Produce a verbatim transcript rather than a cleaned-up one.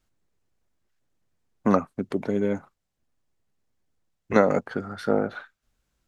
No, ni puta idea. No, qué vas a ver.